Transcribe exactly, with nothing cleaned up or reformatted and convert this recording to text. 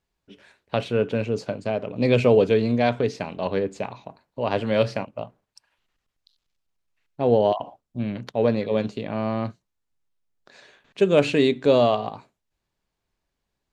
它是真实存在的嘛。那个时候我就应该会想到会有假话，我还是没有想到。那我，嗯，我问你一个问题，嗯，这个是一个